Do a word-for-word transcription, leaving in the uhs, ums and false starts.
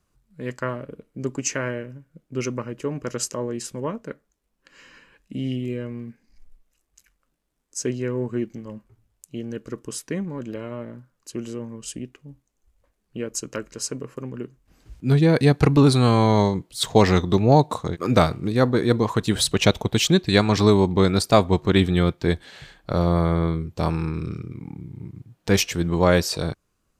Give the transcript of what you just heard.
яка докучає дуже багатьом, перестала існувати. І це є огидно і неприпустимо для цивілізованого світу. Я це так для себе формулюю. Ну, я, я приблизно схожих думок. Да, я би, я би хотів спочатку уточнити, я, можливо, би не став би порівнювати е, там, те, що відбувається